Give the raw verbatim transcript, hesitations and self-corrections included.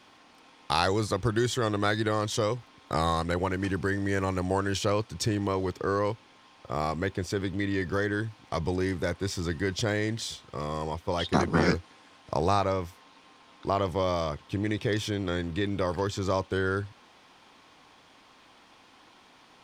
I was a producer on the Maggie Dawn show. Um, they wanted me to bring me in on the morning show to team up with Earl, uh, making Civic Media greater. I believe that this is a good change. Um, I feel like it'd be a, a lot of, a lot of uh, communication and getting our voices out there.